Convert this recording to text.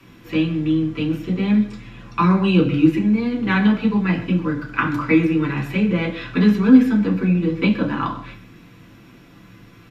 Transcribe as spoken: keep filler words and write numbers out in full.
saying mean things to them? Are we abusing them? Now, I know people might think we're I'm crazy when I say that, but it's really something for you to think about.